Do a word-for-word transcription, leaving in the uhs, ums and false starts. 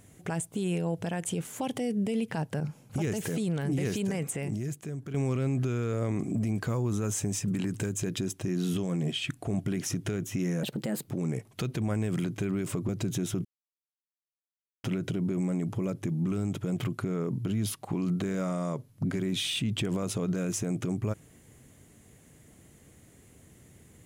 Plastie e o operație foarte delicată, foarte este, fină, de este, finețe. Este, în primul rând, din cauza sensibilității acestei zone și complexității ei, aș putea spune. Toate manevrele trebuie făcute țesuturile trebuie manipulate blând, pentru că riscul de a greși ceva sau de a se întâmpla